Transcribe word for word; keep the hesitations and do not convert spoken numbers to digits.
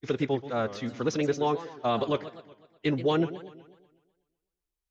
for the people uh, to for listening this long. Uh, but look, in one